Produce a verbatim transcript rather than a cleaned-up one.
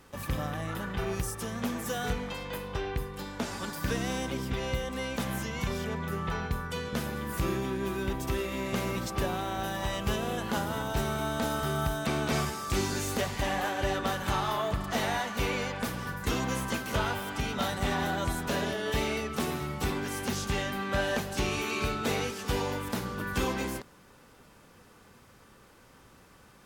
auf reinem Wüstensand. Und wenn ich mir nicht sicher bin, führt mich deine Hand. Du bist der Herr, der mein Haupt erhebt. Du bist die Kraft, die mein Herz belebt. Du bist die Stimme, die mich ruft. Und du gibst